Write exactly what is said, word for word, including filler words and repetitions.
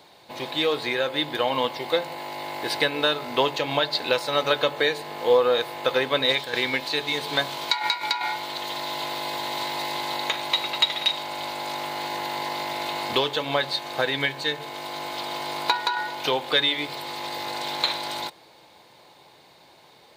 चुकी है और ज़ीरा भी ब्राउन हो चुका है। इसके अंदर दो चम्मच लहसुन अदरक का पेस्ट और तकरीबन एक हरी मिर्चें थी इसमें। दो चम्मच हरी मिर्चें चॉप करी हुई,